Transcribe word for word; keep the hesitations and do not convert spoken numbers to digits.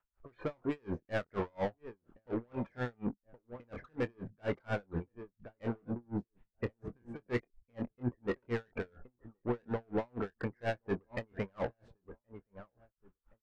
Self is, after all, is a one-term in a primitive dichotomy, and would lose its specific and intimate character were it no longer contrasted with anything else.